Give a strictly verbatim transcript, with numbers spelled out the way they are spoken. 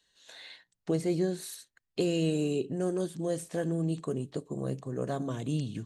Pues ellos eh, no nos muestran un iconito como de color amarillo.